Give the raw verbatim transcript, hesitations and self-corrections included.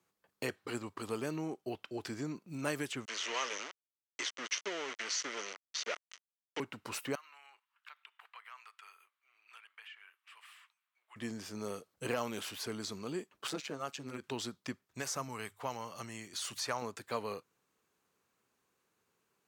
е предопределено от, от един най-вече визуален, изключително агресивен свят, който постоянно, както пропагандата, нали, беше в годините на реалния социализъм, нали, по същия начин, нали, този тип не само реклама, ами социална такава